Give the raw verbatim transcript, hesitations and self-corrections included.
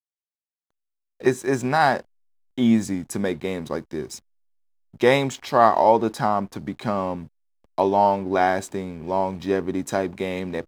It's, it's not easy to make games like this. Games try all the time to become a long-lasting, longevity type game that